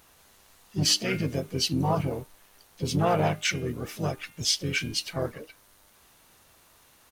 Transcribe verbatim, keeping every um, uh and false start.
He stated that this motto does not actually reflect the station's target.